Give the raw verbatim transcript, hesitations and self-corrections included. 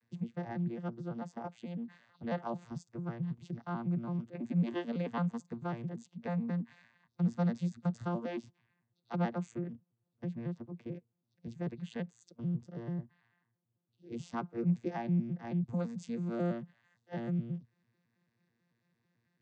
ich mich bei einem Lehrer besonders verabschieden. Und er hat auch fast geweint, hat mich in den Arm genommen. Und irgendwie mehrere Lehrer haben fast geweint, als ich gegangen bin. Und es war natürlich super traurig, aber halt auch schön. Weil ich mir gedacht habe, okay, ich werde geschätzt und äh, ich habe irgendwie ein, ein positive, ähm,